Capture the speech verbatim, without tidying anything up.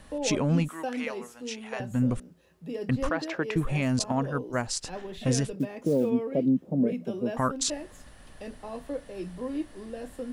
She only grew paler than she had been before, and pressed her two hands on her breast as if to kill the sudden tumult of her heart. And offer a brief lesson